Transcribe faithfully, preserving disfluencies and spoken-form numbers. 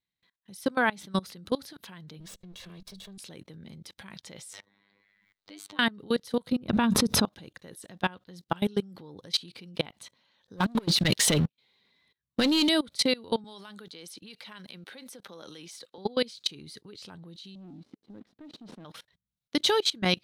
I summarise the most important findings and try to translate them into practice. This time we're talking about a topic that's about as bilingual as you can get, language mixing. When you know two or more languages, you can, in principle at least, always choose which language you use to express yourself. The choice you make